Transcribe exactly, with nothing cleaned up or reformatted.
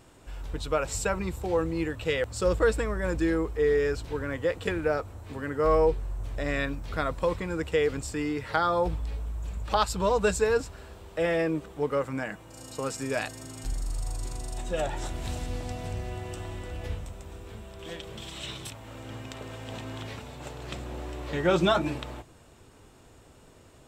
which is about a seventy-four meter cave. So the first thing we're gonna do is we're gonna get kitted up. We're gonna go and kind of poke into the cave and see how possible this is, and we'll go from there. So let's do that. Test. Here goes nothing.